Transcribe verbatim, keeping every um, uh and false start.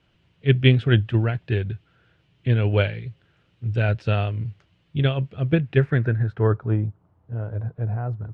it being sort of directed in a way that's, um, you know, a, a bit different than historically uh, it, it has been.